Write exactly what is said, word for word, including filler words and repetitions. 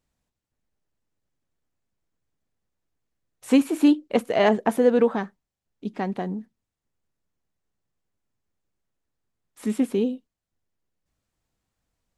Sí, sí, sí, este, ha- hace de bruja y cantan. Sí, sí, sí.